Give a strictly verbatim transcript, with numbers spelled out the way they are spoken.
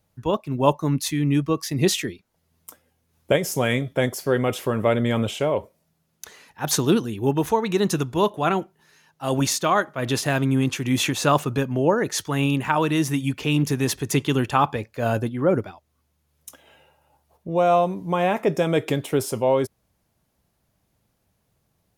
book, and welcome to New Books in History. Thanks, Lane. Thanks very much for inviting me on the show. Absolutely. Well, before we get into the book, why don't uh, we start by just having you introduce yourself a bit more, explain how it is that you came to this particular topic uh, that you wrote about. Well, my academic interests have always